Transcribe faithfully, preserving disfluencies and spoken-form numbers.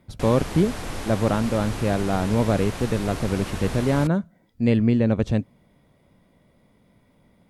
Sporti, lavorando anche alla nuova rete dell'alta velocità italiana. Nel millenovecento